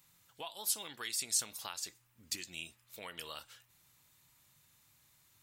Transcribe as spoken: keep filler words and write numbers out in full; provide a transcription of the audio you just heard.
while also embracing some classic Disney formula